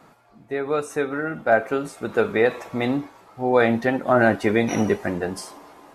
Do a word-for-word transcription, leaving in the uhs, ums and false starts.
There were several battles with the Viet Minh who were intent on achieving independence.